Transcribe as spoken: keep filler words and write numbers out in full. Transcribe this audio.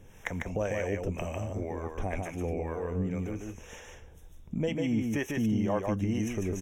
can play Ultima or Times of Lore, or, you know, there's maybe fifty R P Gs for the